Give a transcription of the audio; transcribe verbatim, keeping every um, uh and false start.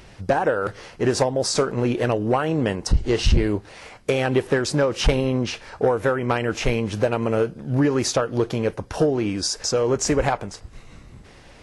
better, it is almost certainly an alignment issue. And if there's no change or a very minor change, then I'm going to really start looking at the pulleys. So let's see what happens.